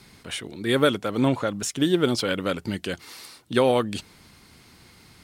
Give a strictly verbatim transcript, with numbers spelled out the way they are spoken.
person. Det är väldigt, även om hon själv beskriver den så är det väldigt mycket jag